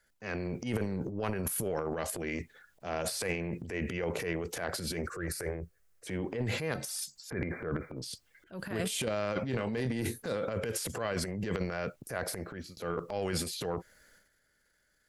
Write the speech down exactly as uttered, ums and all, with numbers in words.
and even one in four, roughly, uh, saying they'd be okay with taxes increasing to enhance city services. Okay. Which, uh, you know, may be a, a bit surprising given that tax increases are always a source